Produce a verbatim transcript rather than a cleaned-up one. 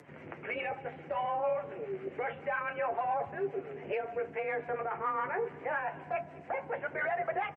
Clean up the stalls and brush down your horses and help repair some of the harness. Yeah, I expect breakfast will be ready by that